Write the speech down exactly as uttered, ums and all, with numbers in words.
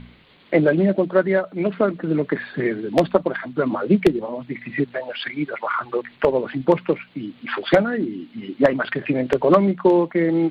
en la línea contraria, no solamente de lo que se demuestra, por ejemplo, en Madrid, que llevamos diecisiete años seguidos bajando todos los impuestos y, y funciona, y, y hay más crecimiento económico que en,